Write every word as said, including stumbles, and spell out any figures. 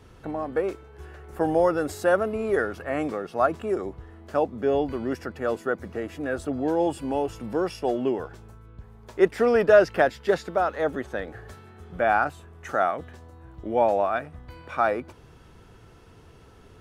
Come on bait. For more than seventy years, anglers like you help build the Rooster Tail's reputation as the world's most versatile lure. It truly does catch just about everything. Bass, trout, walleye, pike,